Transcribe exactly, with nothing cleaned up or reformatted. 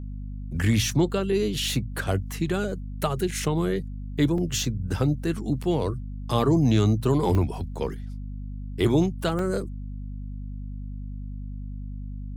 গ্রীষ্মকালে শিক্ষার্থীরা তাদের সময় এবং সিদ্ধান্তের উপর আরও নিয়ন্ত্রণ অনুভব করে এবং তারা